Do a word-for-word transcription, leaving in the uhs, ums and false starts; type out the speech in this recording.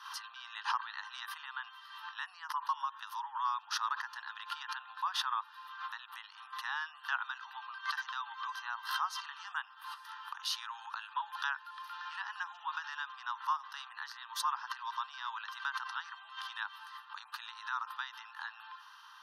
سلمي للحرب الأهلية في اليمن لن يتطلب بالضرورة مشاركة أمريكية مباشرة، بل بالإمكان دعم الأمم المتحدة ومبعوثها الخاص إلى اليمن. ويشير الموقع إلى أنه وبدلا من الضغط من أجل المصالحة الوطنية والتي باتت غير ممكنة، ويمكن لإدارة بايدن أن